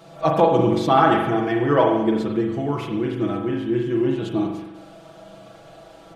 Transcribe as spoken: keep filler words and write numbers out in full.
I thought with the Messiah coming, we were all going to get us a big horse, and we was going to, we was, we was just going to